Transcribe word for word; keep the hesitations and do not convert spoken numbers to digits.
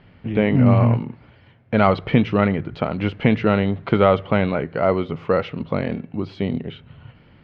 thing. Mm-hmm. Um, and I was pinch running at the time, just pinch running because I was playing like I was a freshman playing with seniors.